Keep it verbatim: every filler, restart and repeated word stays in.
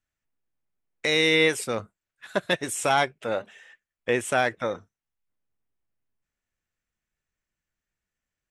Eso, exacto, exacto.